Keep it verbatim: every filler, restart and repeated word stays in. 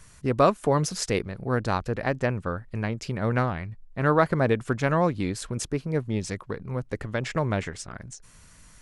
The above forms of statement were adopted at Denver in nineteen oh nine and are recommended for general use when speaking of music written with the conventional measure signs.